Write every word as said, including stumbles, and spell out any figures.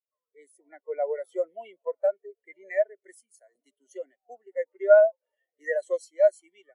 Es una colaboración muy importante que el I N R precisa de instituciones públicas y privadas y de la sociedad civil.